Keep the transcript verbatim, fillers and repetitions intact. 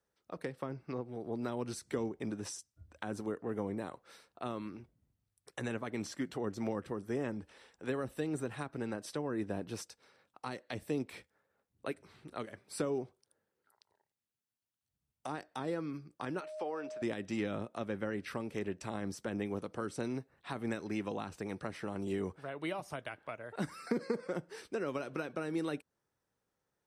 Okay, fine. Well, well now we'll just go into this as we're, we're going now. Um, and then if I can scoot towards more towards the end, there are things that happen in that story that just, I, I think, like, okay, so I, I am, I'm not foreign to the idea of a very truncated time spending with a person, having that leave a lasting impression on you. Right. We all saw Duck Butter. no, no, but, but, but I mean, like,